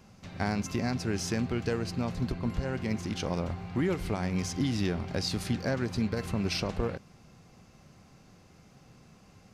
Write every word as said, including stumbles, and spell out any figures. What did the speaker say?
And the answer is simple, there is nothing to compare against each other. Real flying is easier, as you feel everything back from the shopper.